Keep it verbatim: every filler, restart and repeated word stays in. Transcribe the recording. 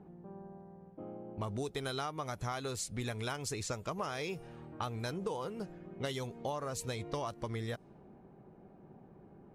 Mabuti na lamang at halos bilang lang sa isang kamay ang nandon ngayong oras na ito at pamilya.